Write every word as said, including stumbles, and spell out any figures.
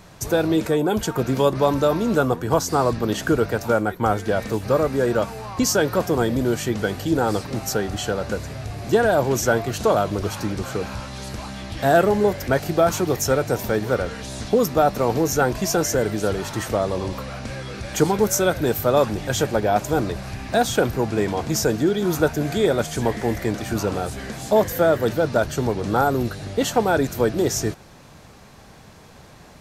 Termékei nem csak a divatban, de a mindennapi használatban is köröket vernek más gyártók darabjaira, hiszen katonai minőségben kínálnak utcai viseletet. Gyere el hozzánk és találd meg a stílusod! Elromlott, meghibásodott szeretett fegyvered? Hozd bátran hozzánk, hiszen szervizelést is vállalunk. Csomagot szeretnél feladni, esetleg átvenni? Ez sem probléma, hiszen győri üzletünk gé el es csomagpontként is üzemel. Add fel vagy vedd át csomagod nálunk, és ha már itt vagy, nézz szét!